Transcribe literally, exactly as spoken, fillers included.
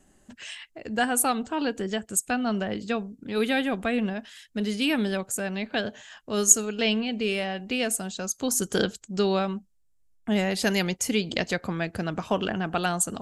Det här samtalet är jättespännande Jobb, och jag jobbar ju nu, men det ger mig också energi, och så länge det är det som känns positivt, då eh, känner jag mig trygg att jag kommer kunna behålla den här balansen